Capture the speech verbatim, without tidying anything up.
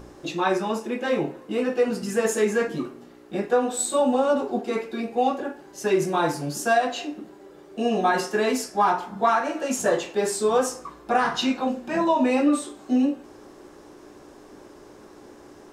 Mais onze, trinta e um. E ainda temos dezesseis aqui. Então, somando, o que que tu encontra? seis mais um, sete. um mais três, quatro. quarenta e sete pessoas praticam pelo menos um